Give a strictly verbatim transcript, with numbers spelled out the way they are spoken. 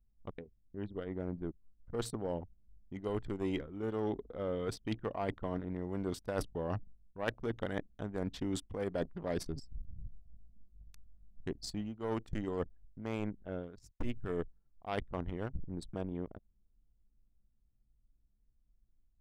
Okay, here's what you're gonna do. First of all, you go to the little uh, speaker icon in your Windows taskbar, right click on it, and then choose playback devices. Okay, so you go to your main uh, speaker icon here in this menu.